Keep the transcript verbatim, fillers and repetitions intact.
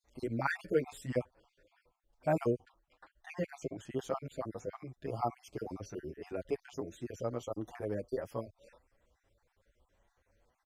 Det er mig, der går ind og siger, hallo, den her person siger sådan, sådan og sådan, det er ham, vi skal undersøge, eller den person siger sådan og sådan, kan det være derfor.